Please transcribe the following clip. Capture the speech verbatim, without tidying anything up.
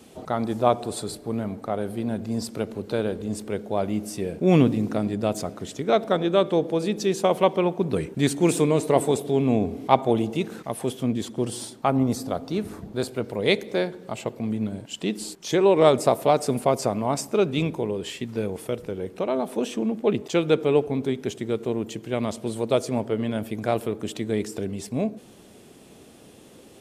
Candidatul, să spunem, care vine dinspre putere, dinspre coaliție, unul din candidați a câștigat, candidatul opoziției s-a aflat pe locul doi. Discursul nostru a fost unul apolitic, a fost un discurs administrativ despre proiecte, așa cum bine știți. Celorlalți aflați în fața noastră, dincolo și de oferte electorale, a fost și unul politic. Cel de pe locul întâi, câștigătorul Ciprian, a spus: votați-mă pe mine, fiindcă altfel câștigă extremismul.